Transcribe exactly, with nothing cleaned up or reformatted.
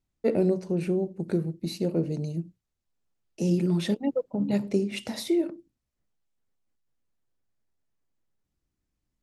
un autre jour pour que vous puissiez revenir. Et ils l'ont jamais recontacté, je t'assure.